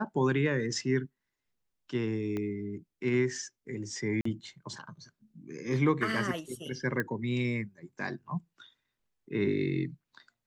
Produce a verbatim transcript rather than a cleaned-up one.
podría decir que es el ceviche. O sea, o sea, es lo que casi Ay, siempre sí. se recomienda y tal, ¿no? Eh,